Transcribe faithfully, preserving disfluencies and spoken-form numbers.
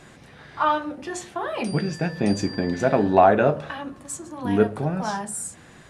Um, just fine. What is that fancy thing? Is that a light up um, this is a light lip up gloss? gloss.